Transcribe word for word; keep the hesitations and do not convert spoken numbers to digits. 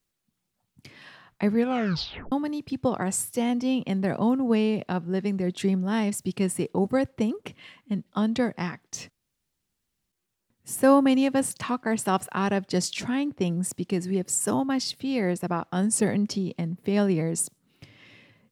I realize so many people are standing in their own way of living their dream lives because they overthink and underact. So many of us talk ourselves out of just trying things because we have so much fears about uncertainty and failures.